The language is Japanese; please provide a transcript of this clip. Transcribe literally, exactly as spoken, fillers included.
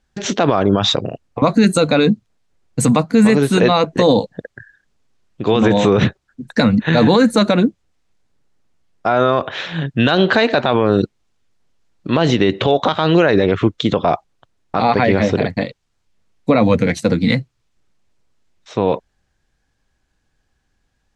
絶多分ありましたもん。爆絶わかる？そう、爆絶の後、豪絶。あ、豪絶わかる？あの、何回か多分、マジでとおかかんぐらいだけ復帰とかあった気がする。はいはいはいはい。コラボとか来た時ね。そう。